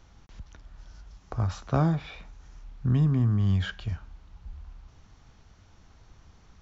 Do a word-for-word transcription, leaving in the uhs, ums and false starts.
поставь мимимишки